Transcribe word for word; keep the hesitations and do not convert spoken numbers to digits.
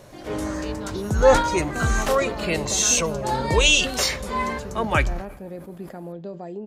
Looking freaking sweet! Oh my... República Moldova